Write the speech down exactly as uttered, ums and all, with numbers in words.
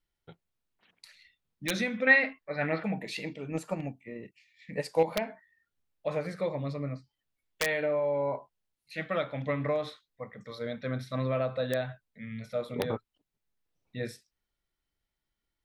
Yo siempre, o sea, no es como que siempre, no es como que escoja, o sea, sí escojo más o menos, pero siempre la compro en Ross, porque pues evidentemente está más barata ya en Estados Unidos. Ajá. Y es,